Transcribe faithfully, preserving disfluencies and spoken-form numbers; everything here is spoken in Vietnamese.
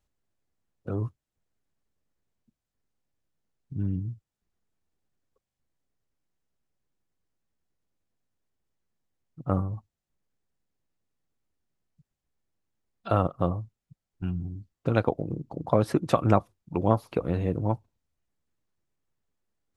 Đúng. Ừ. Ờ. Ờ. Ờ. Ừ. Tức là cậu cũng cũng có sự chọn lọc đúng không, kiểu như thế đúng không?